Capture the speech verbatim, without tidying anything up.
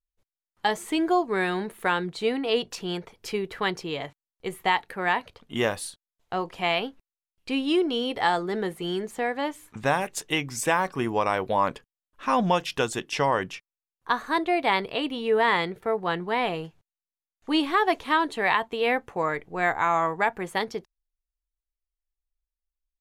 A single room from June eighteenth to twentieth. Is that correct? Yes. Okay. Do you need a limousine service? That's exactly what I want. How much does it charge? one hundred eighty yuan for one way. We have a counter at the airport where our representative